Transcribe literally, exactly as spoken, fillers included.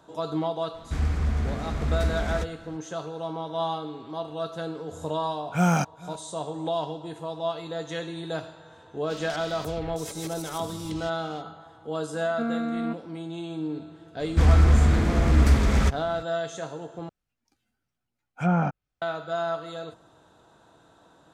قد مضت وأقبل عليكم شهر رمضان مرة أخرى خصه الله بفضائل جليلة وجعله موسما عظيما وزادا للمؤمنين. أيها المسلمون، هذا شهركم باغي